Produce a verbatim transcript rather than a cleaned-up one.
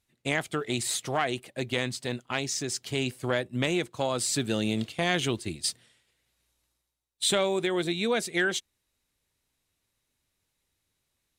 after a strike against an ISIS-K threat may have caused civilian casualties. So there was a U S airstrike